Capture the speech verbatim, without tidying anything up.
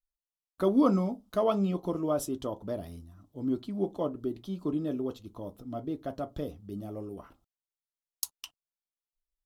Kawuono ka wang'iyo kor lwasi to ok ber ahinya, omiyo kiwuok ot bed kiikori ne luoch gi koth ma be kata pe be nyalo lwar.